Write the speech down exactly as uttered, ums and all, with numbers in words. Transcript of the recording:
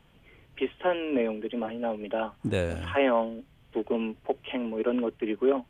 비슷한 내용들이 많이 나옵니다. 네. 사형, 부금, 폭행 뭐 이런 것들이고요.